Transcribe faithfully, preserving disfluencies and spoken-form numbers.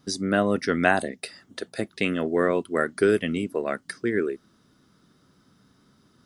It is melodramatic, depicting a world where good and evil are clearly defined.